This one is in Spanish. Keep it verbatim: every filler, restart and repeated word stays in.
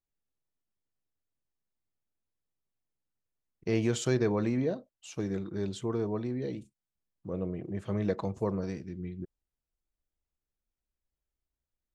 Eh, yo soy de Bolivia, soy del, del sur de Bolivia y, bueno, mi, mi familia conforma de, de mi,